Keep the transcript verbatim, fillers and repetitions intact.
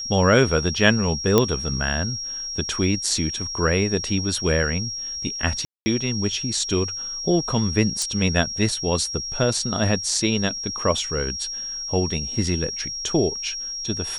Moreover, the general build of the man, the tweed suit of grey that he was wearing, the attitude in which he stood, all convinced me that this was the person I had seen at the crossroads, holding his electric torch to the